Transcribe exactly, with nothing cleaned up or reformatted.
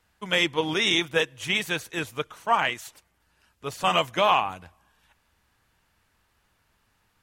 you may believe that Jesus is the Christ, the Son of God,